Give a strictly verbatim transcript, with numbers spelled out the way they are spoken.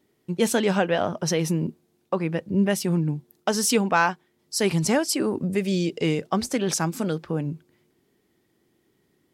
Jeg sad lige og holdt vejret og sagde sådan, okay, hvad, hvad siger hun nu? Og så siger hun bare, så i Konservative vil vi øh, omstille samfundet på en